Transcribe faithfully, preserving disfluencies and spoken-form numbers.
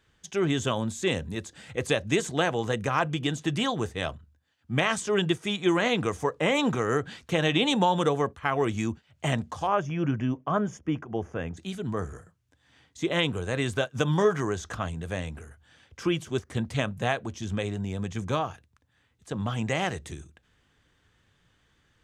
master his own sin. It's, it's at this level that God begins to deal with him. Master and defeat your anger, for anger can at any moment overpower you and cause you to do unspeakable things, even murder. See, anger, that is the, the murderous kind of anger, treats with contempt that which is made in the image of God. It's a mind attitude.